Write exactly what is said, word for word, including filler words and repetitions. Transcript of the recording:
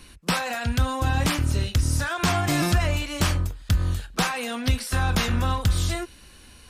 But I know what it takes. I'm motivated by a mix of emotion